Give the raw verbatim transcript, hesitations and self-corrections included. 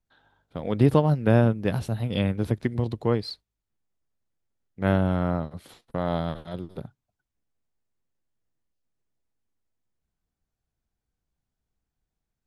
ف- ودي طبعا ده دي احسن حاجة يعني، ده تكتيك برضه كويس. ده ف ال-